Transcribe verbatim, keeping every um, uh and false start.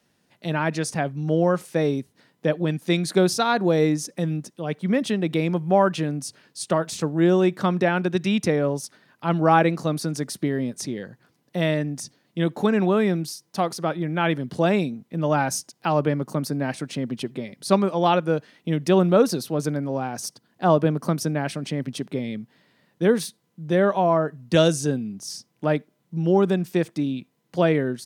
And I just have more faith that when things go sideways and, like you mentioned, a game of margins starts to really come down to the details, I'm riding Clemson's experience here. And, you know, Quinnen Williams talks about, you know, not even playing in the last Alabama-Clemson national championship game. Some, a lot of the, you know, Dylan Moses wasn't in the last Alabama-Clemson national championship game. There's, there are dozens, like more than fifty players